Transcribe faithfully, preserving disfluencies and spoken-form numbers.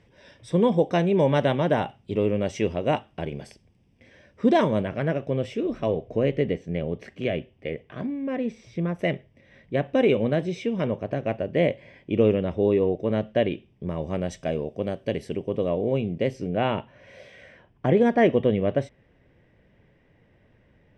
その他にもまだまだいろいろな宗派があります。普段はなかなかこの宗派を超えてですね、お付き合いってあんまりしません。やっぱり同じ宗派の方々でいろいろな法要を行ったり、まあお話し会を行ったりすることが多いんですが、ありがたいことに私、